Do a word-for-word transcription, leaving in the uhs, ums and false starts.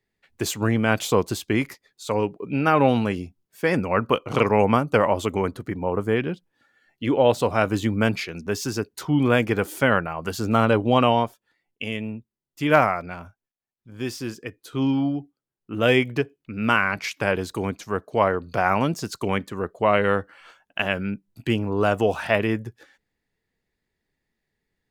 this rematch, so to speak. So not only Feyenoord, but Roma, they're also going to be motivated. You also have, as you mentioned, this is a two-legged affair now. This is not a one-off in Tirana. This is a two-legged match that is going to require balance. It's going to require um, being level-headed.